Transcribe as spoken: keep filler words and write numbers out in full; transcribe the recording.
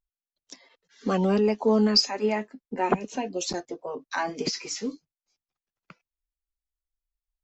Manuel Lekuona sariak garratzak gozatuko ahal dizkizu?